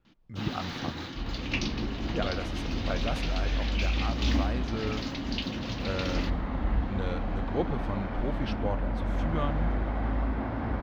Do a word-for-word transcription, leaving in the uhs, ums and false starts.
Wie anfangen. Ja. Weil das ist weil das halt auch in der Art und Weise, ähm, 'ne 'ne Gruppe von Profisportlern zu führen